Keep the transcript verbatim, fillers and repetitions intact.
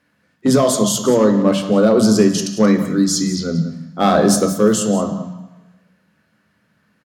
He's also scoring much more. That was his age twenty-three season, uh, is the first one.